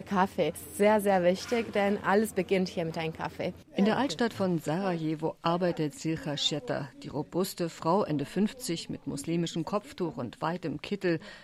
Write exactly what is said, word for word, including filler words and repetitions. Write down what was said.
Kaffee ist sehr, sehr wichtig, denn alles beginnt hier mit einem Kaffee. In der Altstadt von Sarajevo arbeitet Silka Schetter. Die robuste Frau, Ende fünfzig, mit muslimischem Kopftuch und weitem Kittel,